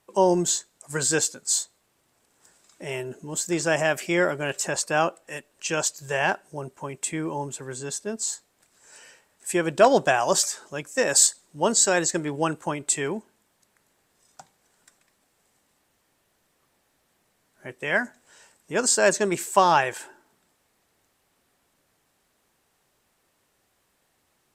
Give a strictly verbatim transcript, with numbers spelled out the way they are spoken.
ohms of resistance. And most of these I have here are going to test out at just that, one point two ohms of resistance. If you have a double ballast like this, one side is going to be one point two, right there. The other side is going to be five.